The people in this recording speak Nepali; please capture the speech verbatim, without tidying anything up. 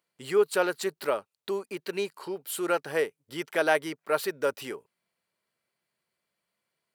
यो चलचित्र 'तू इतनी खूबसूरत है' गीतका लागि प्रसिद्ध थियो।